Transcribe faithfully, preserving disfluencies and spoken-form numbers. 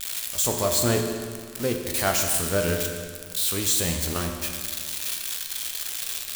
I stopped last night, late to cash up for Vedder, so he's staying tonight.